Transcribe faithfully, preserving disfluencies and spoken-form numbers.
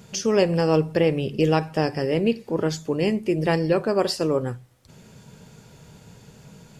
El vot solemne del premi i l'acte acadèmic corresponent tindran lloc a Barcelona.